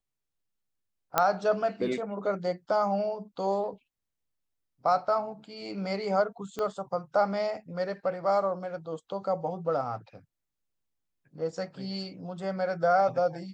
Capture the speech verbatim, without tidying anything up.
आज जब मैं पीछे बिल्कुल। मुड़कर देखता हूँ तो पाता हूँ कि मेरी हर खुशी और सफलता में मेरे परिवार और मेरे दोस्तों का बहुत बड़ा हाथ है। जैसे कि मुझे मेरे दादा दादी